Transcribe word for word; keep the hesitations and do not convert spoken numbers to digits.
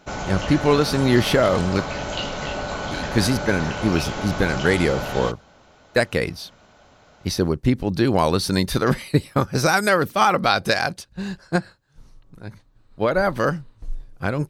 you know, people are listening to your show because he's been in, he was he's been in radio for decades. He said, "What people do while listening to the radio." I said, "I've never thought about that." Like, whatever, I don't